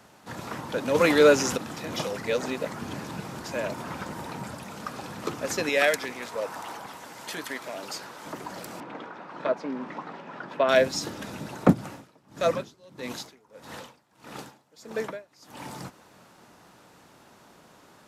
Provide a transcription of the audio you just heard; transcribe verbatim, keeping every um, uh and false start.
But nobody realizes the potential gills either. Have. I'd say the average in here is about two, three pounds. Caught some fives. Caught a bunch of little dinks too, but there's some big bass.